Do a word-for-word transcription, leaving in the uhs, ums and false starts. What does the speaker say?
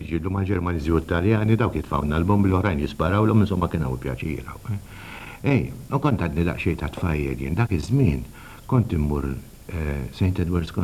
Ġillu ma' Ġermaniżi u Taljani dawk jitfawna l-bomb l-oħrajn jisparaw l-om insomma kienu pjaċira. Ej, u kont għadni daqxej ta' tfajjel jien dak iż-żmien kont immur Saint Edward's